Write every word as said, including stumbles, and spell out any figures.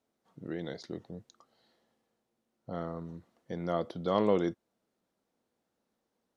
very nice looking. Um, and now to download it,